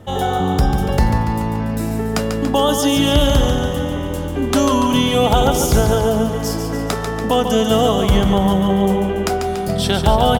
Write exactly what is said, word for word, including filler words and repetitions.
بازی دوری و حسرت با دلای ما چه ها